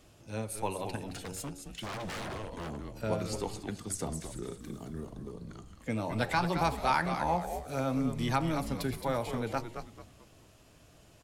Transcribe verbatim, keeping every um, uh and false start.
Äh, vor lauter Interesse. Klar, ja, aber das ist doch interessant für den einen oder anderen. Ja. Genau, und da kamen so ein paar Fragen auf, ähm, die haben wir uns natürlich vorher auch schon gedacht.